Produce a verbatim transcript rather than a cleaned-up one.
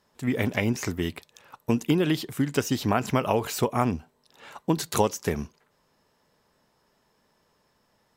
wie ein Einzelweg. Und innerlich fühlt er sich manchmal auch so an. Und trotzdem,